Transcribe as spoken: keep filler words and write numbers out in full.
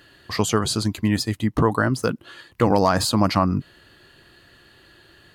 social services and community safety programs that don't rely so much on